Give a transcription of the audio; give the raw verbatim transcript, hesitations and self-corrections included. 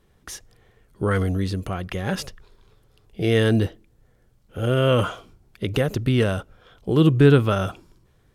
Rhyme and Reason podcast. And uh, it got to be a, a little bit of a